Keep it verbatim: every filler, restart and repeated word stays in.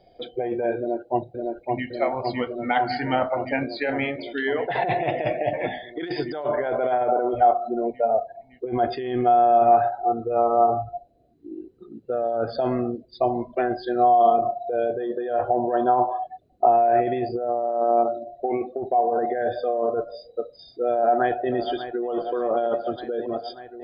Play there, then I've gone, then I've gone, Can you tell us what maxima potentia means for you? It is a dog uh, that, uh, that we have, you know, the, with my team uh, and uh, the, some some friends, you know, the, they they are home right now. Uh, it is uh, full full power, I guess. So that's that's, uh, and I think it's just pretty well for uh, for today's match.